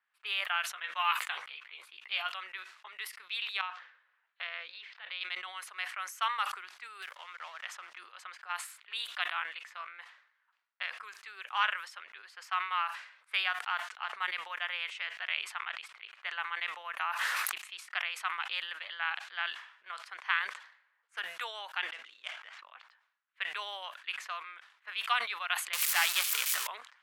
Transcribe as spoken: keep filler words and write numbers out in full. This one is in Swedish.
delar som en baktanke i princip är att om du, om du skulle vilja äh, gifta dig med någon som är från samma kulturområde som du och som ska ha likadan liksom, äh, kulturarv som du, så samma, säg att, att, att man är båda renskötare i samma distrikt eller man är båda typ, fiskare i samma älv eller, eller något sånt här, så då kan det bli jättesvårt. För då liksom, för vi kan ju vara släkter jätte, jättelångt.